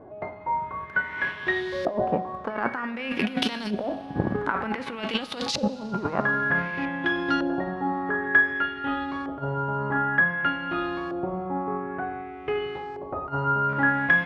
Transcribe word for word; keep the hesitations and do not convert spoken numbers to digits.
Okay, तर आता आंबे घेतल्यानंतर आपण ते सुरुवातीला स्वच्छ धुवून घेऊया.